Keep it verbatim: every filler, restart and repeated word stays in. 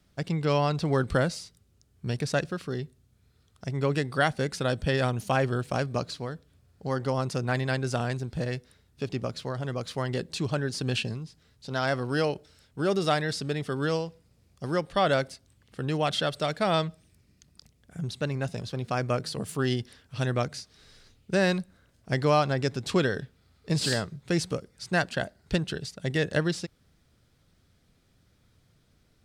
I can go on to WordPress, make a site for free. I can go get graphics that I pay on Fiverr five bucks for, or go on to ninety-nine Designs and pay fifty bucks for, one hundred bucks for, and get two hundred submissions. So now I have a real, real designer submitting for real, a real product for new watch straps dot com. I'm spending nothing. I'm spending five bucks or free, a hundred bucks. Then I go out and I get the Twitter, Instagram, Facebook, Snapchat, Pinterest. I get every single